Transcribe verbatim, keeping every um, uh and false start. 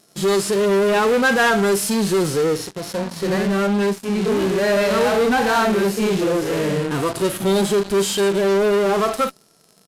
José, ah oui madame, si José, c'est pas ça, c'est la madame, si José, ah oui madame, si José, à votre front je toucherai, à votre